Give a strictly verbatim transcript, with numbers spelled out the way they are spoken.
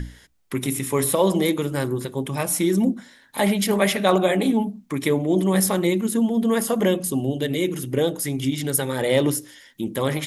Porque se for só os negros na luta contra o racismo, a gente não vai chegar a lugar nenhum. Porque o mundo não é só negros e o mundo não é só brancos. O mundo é negros, brancos, indígenas, amarelos. Então a gente